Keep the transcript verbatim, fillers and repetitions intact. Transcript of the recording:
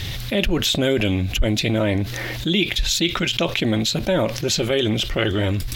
Edward Snowden, twenty-nine, leaked secret documents about the surveillance program,